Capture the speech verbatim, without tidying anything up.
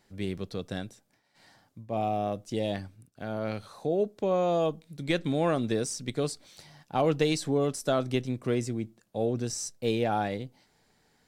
be able to attend. But yeah, uh, hope uh, to get more on this, because our days world start getting crazy with all this A I.